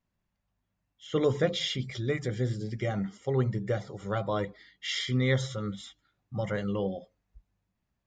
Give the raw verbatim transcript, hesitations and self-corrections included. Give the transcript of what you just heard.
Soloveitchik later visited again following the death of Rabbi Schneerson's mother-in-law.